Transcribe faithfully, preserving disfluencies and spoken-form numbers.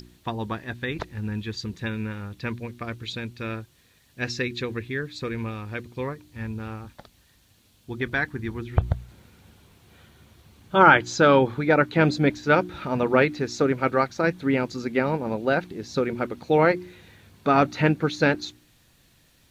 followed by F eight, and then just some ten point five percent uh, S H over here, sodium uh, hypochlorite, and uh, we'll get back with you. Alright, so we got our chems mixed up. On the right is sodium hydroxide, three ounces a gallon. On the left is sodium hypochlorite, about ten percent